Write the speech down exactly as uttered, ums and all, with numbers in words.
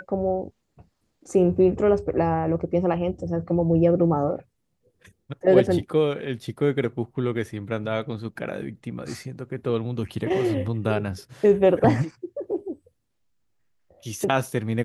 como sin filtro las pe- la- lo que piensa la gente, o sea, es como muy abrumador. O el Entonces, depen- chico, el chico de Crepúsculo que siempre andaba con su cara de víctima diciendo que todo el mundo quiere cosas mundanas. es verdad. Como quizás termine